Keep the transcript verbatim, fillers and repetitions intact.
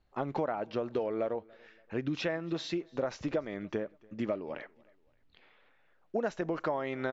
ancoraggio al dollaro, riducendosi drasticamente di valore. Una stablecoin